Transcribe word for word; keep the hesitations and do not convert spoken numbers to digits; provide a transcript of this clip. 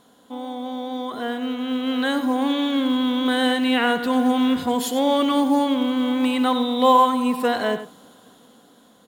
أنهم مانعتهم حصونهم من الله فأتوا